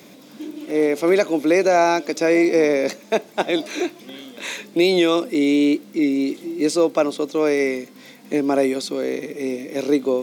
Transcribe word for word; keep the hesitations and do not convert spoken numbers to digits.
Eh, familia completa, ¿cachai? Eh, el niño y, y, y eso para nosotros es, es maravilloso, es, es rico.